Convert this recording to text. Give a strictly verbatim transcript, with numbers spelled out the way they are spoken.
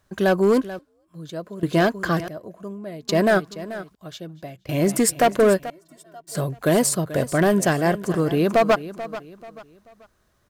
ताका लागून म्हज्या भुरग्याक खातें उगडूंक मेळचें ना अशें बेठेंच दिसता पळय. सगळें सोंपेपणान जाल्यार पुरो रे बाबा.